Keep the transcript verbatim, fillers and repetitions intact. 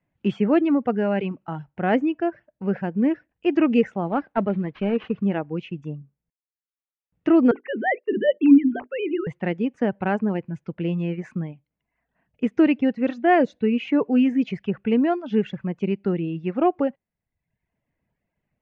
И сегодня мы поговорим о праздниках, выходных и других словах, обозначающих нерабочий день. Трудно сказать, когда именно появилась традиция праздновать наступление весны. Историки утверждают, что еще у языческих племен, живших на территории Европы,